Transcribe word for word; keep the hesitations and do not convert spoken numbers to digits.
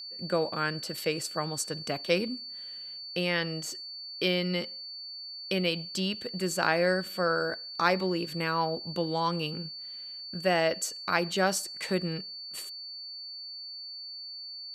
go on to face for almost a decade. And in, in a deep desire for, I believe now, belonging, that I just couldn't